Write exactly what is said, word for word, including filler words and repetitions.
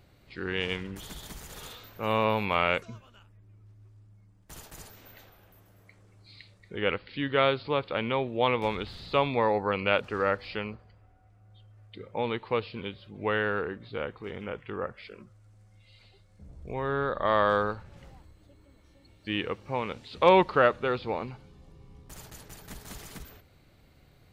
Dreams. Oh my. They got a few guys left. I know one of them is somewhere over in that direction. The only question is where exactly in that direction. Where are the opponents? Oh crap, there's one.